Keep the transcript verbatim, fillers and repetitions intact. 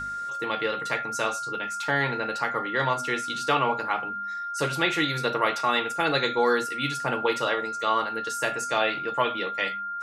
They might be able to protect themselves until the next turn and then attack over your monsters. You just don't know what could happen. So just make sure you use it at the right time. It's kind of like a Gorz. If you just kind of wait till everything's gone and then just set this guy, you'll probably be okay.